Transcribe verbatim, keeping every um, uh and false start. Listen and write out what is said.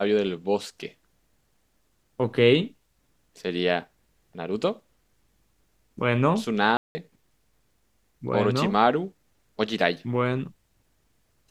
sabio del bosque. Ok, Sería Naruto, bueno, Tsunade, bueno, Orochimaru o Jiraiya. bueno.